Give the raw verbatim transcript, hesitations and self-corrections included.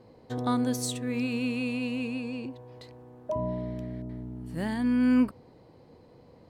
on the street, then